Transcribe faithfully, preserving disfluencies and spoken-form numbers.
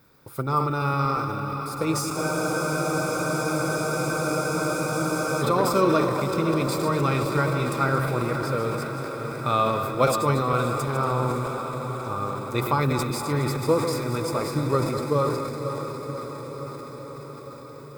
phenomena, and space. There's also like a continuing storyline throughout the entire forty episodes of what's going on in the town. Um, they find these mysterious books, and it's like, who wrote these books?